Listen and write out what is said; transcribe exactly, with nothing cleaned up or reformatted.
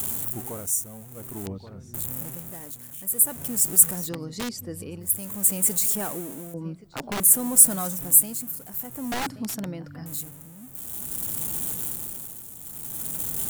o coração vai para o outro. É verdade. Mas você sabe que os, os cardiologistas, eles têm consciência de que a, o, a condição emocional de um paciente afeta muito o funcionamento cardíaco.